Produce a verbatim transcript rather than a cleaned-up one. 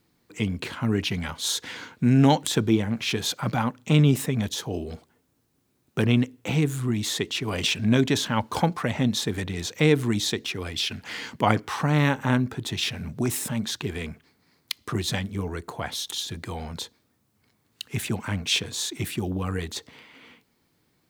encouraging us not to be anxious about anything at all, but in every situation. Notice how comprehensive it is, every situation. By prayer and petition, with thanksgiving, present your requests to God. If you're anxious, if you're worried,